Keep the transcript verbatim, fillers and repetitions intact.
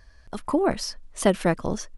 "Of course," said Freckles.